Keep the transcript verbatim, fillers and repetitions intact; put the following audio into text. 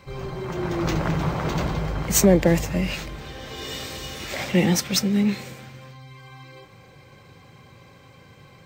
It's my birthday. Can I ask for something?